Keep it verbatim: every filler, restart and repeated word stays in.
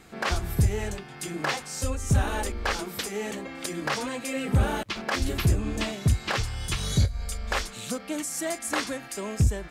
I'm feeling you, that's so exotic. I'm feeling you, wanna get it right. Do you feel me? Looking sexy with those seven